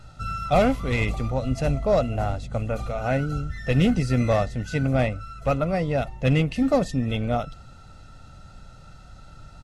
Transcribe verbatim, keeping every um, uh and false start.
Arfe jumpo insan ko na sikamdat ka ay tani December sumsin ngay balangay ya tanim king ko sininga